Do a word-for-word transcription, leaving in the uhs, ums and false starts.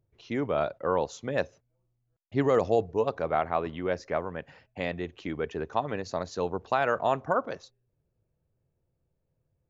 Cuba, Earl Smith, he wrote a whole book about how the U S government handed Cuba to the communists on a silver platter on purpose.